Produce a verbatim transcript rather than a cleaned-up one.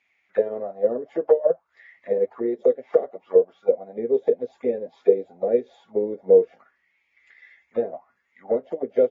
down on the armature bar, and it creates like a shock absorber so that when the needle's hitting the skin, it stays in nice, smooth motion. Now, you want to adjust